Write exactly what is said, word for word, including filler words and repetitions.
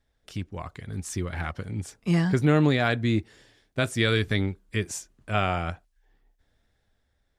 keep walking and see what happens. Yeah. Because normally I'd be, that's the other thing. It's, uh,